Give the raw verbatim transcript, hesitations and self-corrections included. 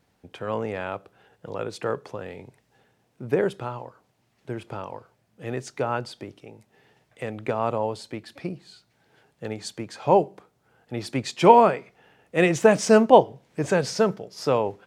and turn on the app and let it start playing, there's power. There's power. And it's God speaking. And God always speaks peace. And He speaks hope. And He speaks joy. And it's that simple. It's that simple. So